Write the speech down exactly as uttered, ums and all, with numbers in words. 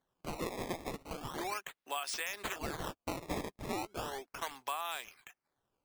Newark, Los Angeles, combined.